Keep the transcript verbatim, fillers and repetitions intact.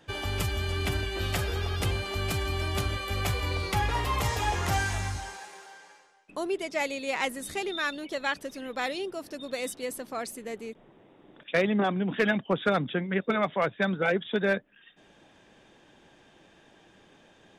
امید جلیلی عزیز، خیلی ممنون که وقتتون رو برای این گفتگو به اس‌بی‌اس فارسی دادید. خیلی ممنون، خیلی هم خوشحالم چون میخونم فارسی هم ضعیف شده.